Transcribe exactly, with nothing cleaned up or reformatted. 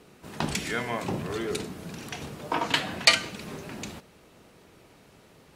Yeah, man, for real.